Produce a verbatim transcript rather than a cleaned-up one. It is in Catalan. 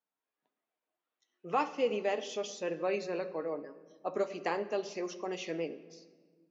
Va fer diversos serveis a la corona, aprofitant els seus coneixements.